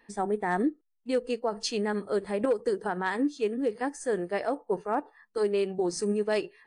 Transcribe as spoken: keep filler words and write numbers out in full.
sáu mươi tám. Điều kỳ quặc chỉ nằm ở thái độ tự thỏa mãn khiến người khác sởn gai ốc của Ford. Tôi nên bổ sung như vậy,